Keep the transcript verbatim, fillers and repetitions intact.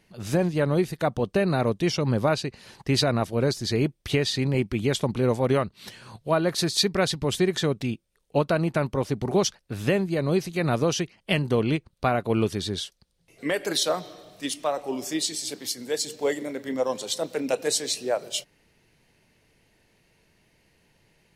Δεν διανοήθηκα ποτέ να ρωτήσω με βάση τις αναφορές της ΕΥΠ ποιες είναι οι πηγές των πληροφοριών. Ο Αλέξης Τσίπρας υποστήριξε ότι όταν ήταν πρωθυπουργός δεν διανοήθηκε να δώσει εντολή παρακολούθησης. Μέτρησα τις παρακολουθήσεις, τις επισυνδέσεις που έγιναν επιμερών σας. Ήταν πενήντα τέσσερις χιλιάδες.